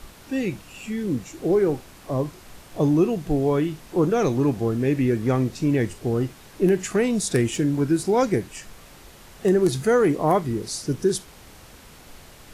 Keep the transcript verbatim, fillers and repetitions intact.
big, huge oil of a little boy, or not a little boy, maybe a young teenage boy, in a train station with his luggage. And it was very obvious that this